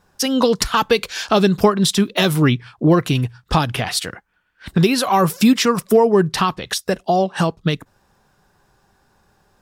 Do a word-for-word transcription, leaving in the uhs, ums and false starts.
single topic of importance to every working podcaster. Now, these are future-forward topics that all help make